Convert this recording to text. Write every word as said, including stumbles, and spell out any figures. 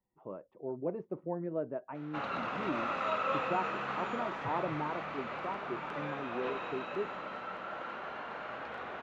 output, or what is the formula that I need to use to track it? How can I automatically track it in my real estate business?